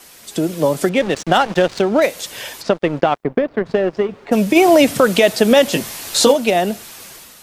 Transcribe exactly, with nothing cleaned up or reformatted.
student loan forgiveness, not just the rich, something Doctor Bitzer says they conveniently forget to mention. So again,